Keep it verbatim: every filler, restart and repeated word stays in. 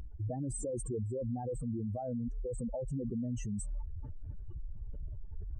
Banner says to absorb matter from the environment or from alternate dimensions.